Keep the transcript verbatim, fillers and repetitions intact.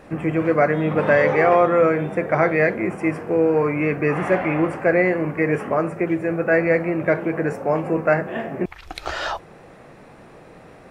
इन चीज़ों के बारे में बताया गया और इनसे कहा गया कि इस चीज़ को ये बेझिझक यूज़ करें। उनके रिस्पांस के विषय में बताया गया कि इनका क्विक रिस्पांस होता है।